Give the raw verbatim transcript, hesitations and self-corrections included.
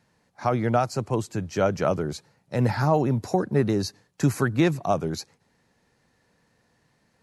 how you're not supposed to judge others, and how important it is to forgive others.